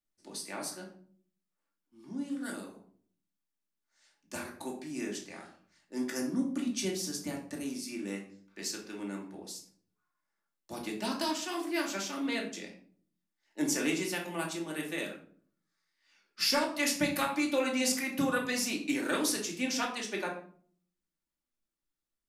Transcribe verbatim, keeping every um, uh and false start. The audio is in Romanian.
postească? Nu-i rău. Dar copiii ăștia încă nu pricep să stea trei zile pe săptămână în post. Poate, da, da, așa vrea și așa merge. Înțelegeți acum la ce mă refer? șaptesprezece capitole din Scriptură pe zi. E rău să citim șaptesprezece capitole?